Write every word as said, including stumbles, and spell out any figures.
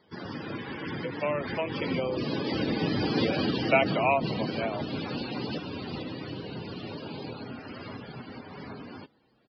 As far as function goes, it's back to optimum now.